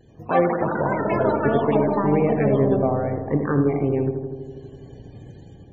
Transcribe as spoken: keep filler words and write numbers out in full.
Irish Black, Maria Earle Navarro and Anya Ingham.